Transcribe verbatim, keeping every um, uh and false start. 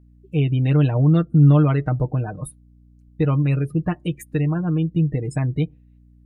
eh, dinero en la uno, no lo haré tampoco en la dos. Pero me resulta extremadamente interesante